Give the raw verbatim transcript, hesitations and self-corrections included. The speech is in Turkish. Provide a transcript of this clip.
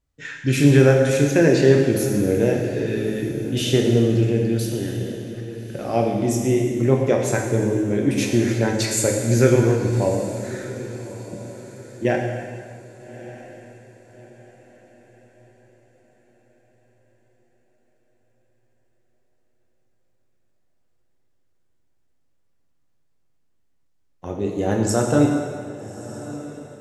Düşünceler düşünsene şey yapıyorsun böyle e, iş yerinde müdüre diyorsun ya. Abi biz bir blok yapsak da bunun böyle üç gibi falan çıksak güzel olurdu falan. Ya abi yani zaten